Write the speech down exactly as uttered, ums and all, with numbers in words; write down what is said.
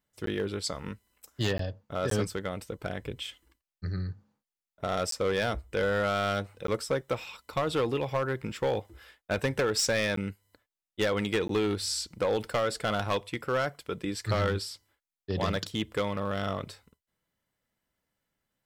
three years or something. Yeah, uh, since we got into the package. Mm-hmm. Uh, so yeah, they're. Uh, it looks like the cars are a little harder to control. I think they were saying, yeah, when you get loose, the old cars kind of helped you correct, but these cars mm-hmm. want to keep going around.